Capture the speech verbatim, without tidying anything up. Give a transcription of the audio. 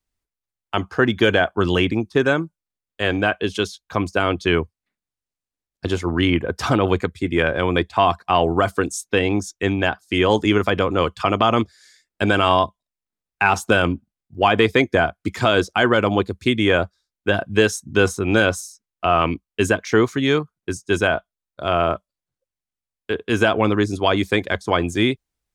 I'm pretty good at relating to them. And that is just comes down to, I just read a ton of Wikipedia. And when they talk, I'll reference things in that field, even if I don't know a ton about them. And then I'll ask them why they think that. Because I read on Wikipedia that this, this, and this, um, is that true for you? Is, does that, uh, is that one of the reasons why you think X, Y, and Z?